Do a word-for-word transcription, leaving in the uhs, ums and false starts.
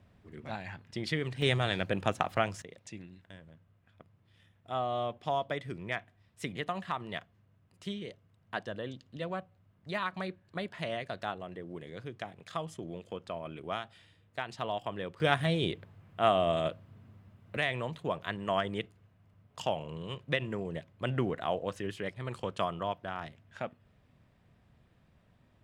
หรือได้ครับจริงชื่อมันเท่มากเลยนะเป็นภาษาฝรั่งเศสจริงเออครับเอ่อพอไปถึงเนี่ยสิ่งที่ต้องทำเนี่ยที่อาจจะได้เรียกว่ายากไม่ไม่แพ้กับการรอนเดวูเนี่ยก็คือการเข้าสู่วงโคจรหรือว่าการชะลอความเร็วเพื่อให้เอ่อแรงโน้มถ่วงอันน้อยนิดของเบนนูเนี่ยมันดูดเอาโอซิริส เร็กซ์ให้มันโคจรรอบได้ครับ